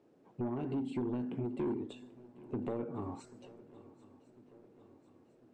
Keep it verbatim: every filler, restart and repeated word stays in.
"Why did you let me do it?" the boy asked.